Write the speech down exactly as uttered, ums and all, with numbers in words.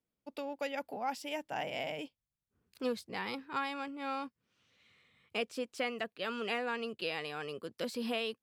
putuuko joku asia tai ei. Just näin, aivan joo. Että sitten sen takia mun englannin kieli on niinku tosi heikko.